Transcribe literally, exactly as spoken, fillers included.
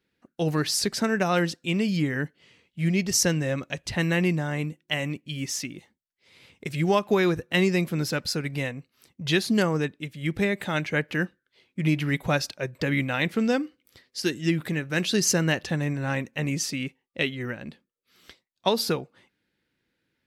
over six hundred dollars in a year, you need to send them a ten ninety-nine N E C. If you walk away with anything from this episode again, just know that if you pay a contractor, you need to request a W nine from them so that you can eventually send that ten ninety-nine N E C at year end. Also,